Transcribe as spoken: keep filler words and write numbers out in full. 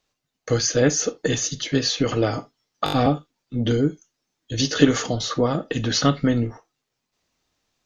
Possès est située sur la à de Vitry-le-François et de Sainte-Menehould.